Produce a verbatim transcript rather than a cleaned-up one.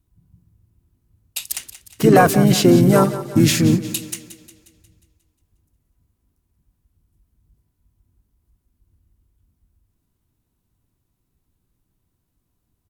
kí la fi ń ṣe iyán iṣu.